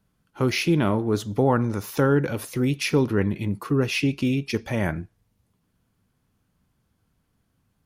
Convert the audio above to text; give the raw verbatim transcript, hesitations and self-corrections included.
Hoshino was born the third of three children in Kurashiki, Japan.